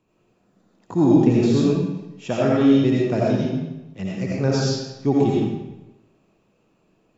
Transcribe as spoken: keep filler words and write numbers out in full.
Koo Teng Soon, Sha'ari bin Tadin, and Agnes Joachim.